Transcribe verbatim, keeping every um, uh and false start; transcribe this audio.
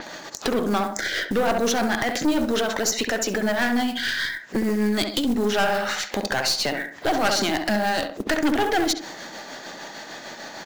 Trudno. Była burza na etnie, burza w klasyfikacji generalnej yy, i burza w podcaście. No właśnie, yy, tak naprawdę myślę...